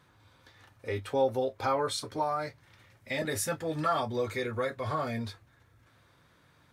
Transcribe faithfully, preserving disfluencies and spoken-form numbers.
a twelve volt power supply, and a simple knob located right behind